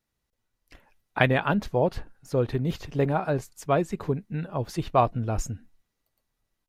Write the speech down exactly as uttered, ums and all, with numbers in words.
Eine Antwort sollte nicht länger als zwei Sekunden auf sich warten lassen.